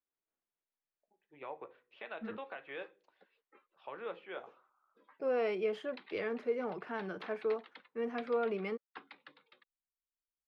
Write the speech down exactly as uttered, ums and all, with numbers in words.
摇滚，天哪，这都感觉好热血啊！对，也是别人推荐我看的。他说，因为他说里面